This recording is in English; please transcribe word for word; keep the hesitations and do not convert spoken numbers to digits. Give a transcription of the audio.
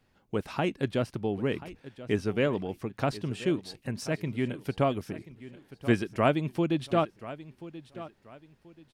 with height-adjustable rig is available for custom shoots and second unit photography. Visit driving footage dot com.